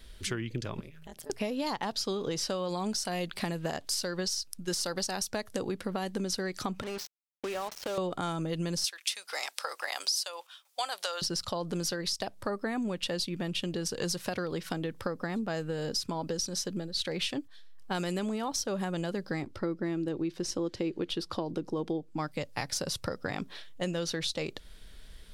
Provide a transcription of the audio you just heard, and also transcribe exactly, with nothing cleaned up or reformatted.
I'm sure you can tell me. That's okay. Yeah, absolutely. So alongside kind of that service, the service aspect that we provide the Missouri companies, we also um, administer two grant programs. So one of those is called the Missouri STEP program, which, as you mentioned, is, is a federally funded program by the Small Business Administration. Um, and then we also have another grant program that we facilitate, which is called the Global Market Access Program. And those are state